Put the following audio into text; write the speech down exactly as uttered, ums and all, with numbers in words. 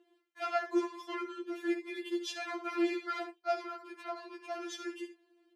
توقع خورد و فکری که چرا برای من برای من شدی